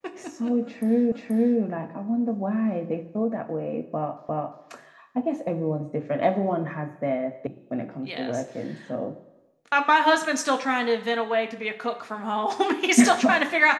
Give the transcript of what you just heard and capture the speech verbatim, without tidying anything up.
So true, true. Like, I wonder why they feel that way, but but I guess everyone's different. Everyone has their thing when it comes to Yes. working. So Uh, my husband's still trying to invent a way to be a cook from home. He's still trying to figure out